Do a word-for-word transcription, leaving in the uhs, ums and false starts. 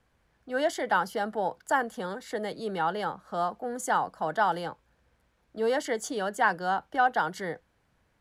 纽约市长宣布暂停室内疫苗令和功效口罩令。纽约市汽油价格飙涨至